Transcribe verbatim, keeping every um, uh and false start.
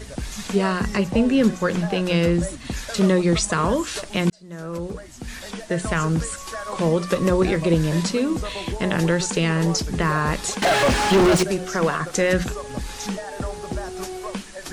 Yeah, I think the important thing is to know yourself and to know, this sounds cold, but know what you're getting into and understand that you need to be proactive